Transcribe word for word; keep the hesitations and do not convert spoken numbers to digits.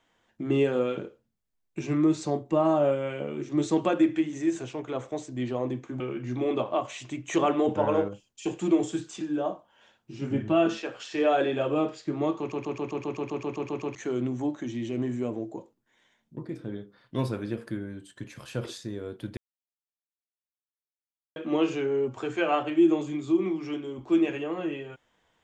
Mais euh, je me sens pas, euh, je me sens pas dépaysé, sachant que la France est déjà un des plus beaux du monde architecturalement parlant, Ouais. surtout dans ce style-là. Je vais Mhm. pas chercher à aller là-bas parce que moi, quand que nouveau que j'ai jamais vu avant, quoi. Ok, très bien. Non, ça veut dire que ce que tu recherches, c'est euh, te... dé- Moi, je préfère arriver dans une zone où je ne connais rien et